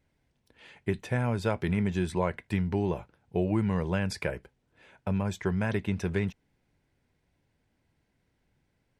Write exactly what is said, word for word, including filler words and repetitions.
It towers up in images like Dimboola or Woomera landscape, a most dramatic intervention